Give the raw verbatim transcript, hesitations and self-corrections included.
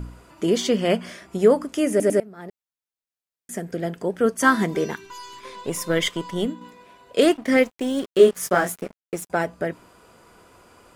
उद्देश्य है योग के जरिए मानसिक संतुलन को प्रोत्साहन देना। इस वर्ष की थीम एक धरती एक स्वास्थ्य इस बात पर